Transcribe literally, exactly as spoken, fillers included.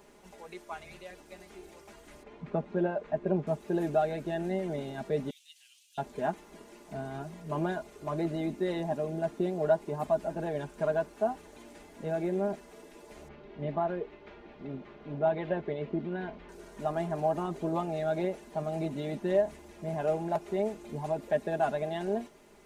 පොඩි පණිවිඩයක් ගැන කිව්වොත් මොකක් පෙළ ඇත්තට මොකක් පෙළ විභාගය කියන්නේ මේ අපේ ජීවිතේ ලක්ෂයක්. මම මගේ ජීවිතයේ හැරවුම් ලක්ෂයෙන් ගොඩක් යහපත් අතර වෙනස් කරගත්තා. ඒ වගේම මේ පාර විභාගයට පෙනී සිටින ළමයි හැමෝටම පුළුවන් ඒ වගේ තමන්ගේ ජීවිතය මේ හැරවුම් ලක්ෂයෙන් යහපත් පැත්තකට අරගෙන යන්න.